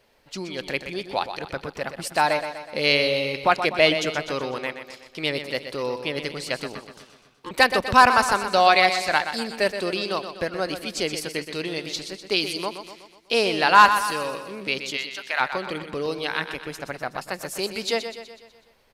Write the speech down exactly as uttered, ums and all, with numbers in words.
giugno tra i primi quattro per poter acquistare eh, qualche bel giocatorone che mi avete detto, che mi avete consigliato voi. Intanto Parma-Sampdoria, ci sarà Inter-Torino, per nulla difficile visto che il Torino è diciassettesimo, e la Lazio invece giocherà contro il Bologna, anche questa partita abbastanza semplice.